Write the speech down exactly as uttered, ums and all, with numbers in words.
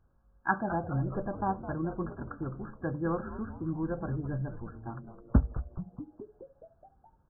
Ha quedat una mica tapat per una construcció posterior sostinguda per bigues de fusta.